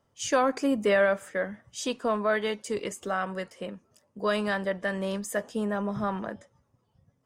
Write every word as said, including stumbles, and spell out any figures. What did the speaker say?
Shortly thereafter, she converted to Islam with him, going under the name Sakina Muhammad.